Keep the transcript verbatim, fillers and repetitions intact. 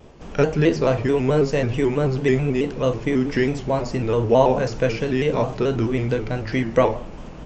At least the humans and humans beings need a few drinks once in a while, especially after doing the country proud.